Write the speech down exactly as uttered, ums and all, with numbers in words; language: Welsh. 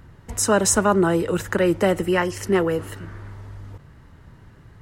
eto ar y safonnau wrth greu deddf iaith newydd.